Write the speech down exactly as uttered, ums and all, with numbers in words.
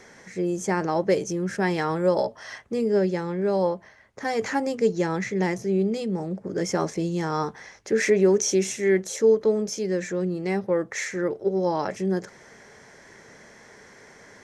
是一家老北京涮羊肉，那个羊肉，它它那个羊是来自于内蒙古的小肥羊，就是尤其是秋冬季的时候，你那会儿吃，哇，真的